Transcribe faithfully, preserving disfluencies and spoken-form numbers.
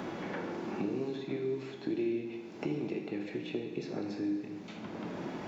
Most youths today think that their future is uncertain.